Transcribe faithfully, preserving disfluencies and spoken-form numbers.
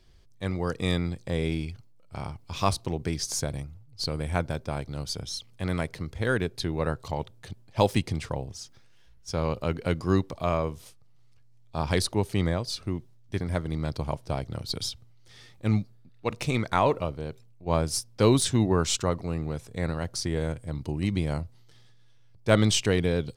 and were in a, uh, a hospital-based setting. So they had that diagnosis. And then I compared it to what are called con- healthy controls. So a, a group of uh, high school females who didn't have any mental health diagnosis. And what came out of it was those who were struggling with anorexia and bulimia demonstrated